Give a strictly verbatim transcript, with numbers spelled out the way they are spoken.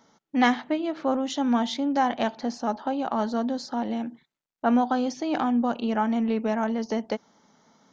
نحوهی فروش ماشین در اقتصادهای آزاد و سالم و مقایسهی آن با ایران لیبرال ضد